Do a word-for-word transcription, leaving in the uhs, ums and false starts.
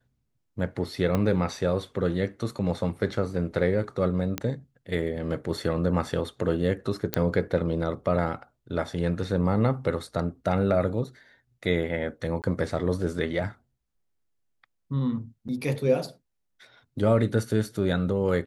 Me pusieron demasiados proyectos, como son fechas de entrega actualmente. Eh, me pusieron demasiados proyectos que tengo que terminar para la siguiente semana, pero están tan largos que tengo que empezarlos desde ya. Mm, ¿Y qué estudias? Yo ahorita estoy estudiando